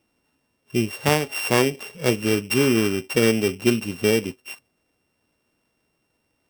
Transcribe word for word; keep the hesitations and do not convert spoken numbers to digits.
His heart sank as the jury returned a guilty verdict.